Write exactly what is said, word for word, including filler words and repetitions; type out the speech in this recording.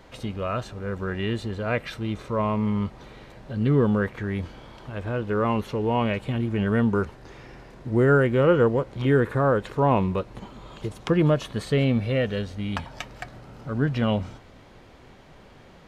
glass, whatever it is, is actually from a newer Mercury. I've had it around so long I can't even remember where I got it or what year car it's from, but it's pretty much the same head as the original.